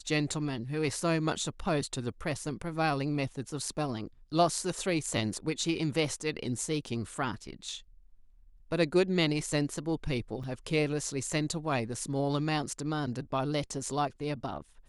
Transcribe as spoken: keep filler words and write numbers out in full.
gentleman, who is so much opposed to the present prevailing methods of spelling, lost the three cents which he invested in seeking frattage. But a good many sensible people have carelessly sent away the small amounts demanded by letters like the above,